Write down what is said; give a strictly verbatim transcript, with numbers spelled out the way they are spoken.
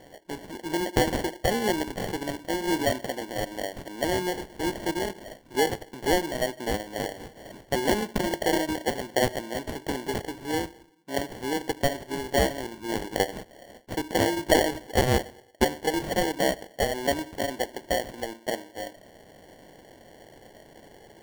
لنقل من لنقل من النمر يمكن جمع النمر فلنكن أنا أنا نكن بالأجيال نحن بتعزيز الجيل فتعزيز أنت الأربع لم تنبت من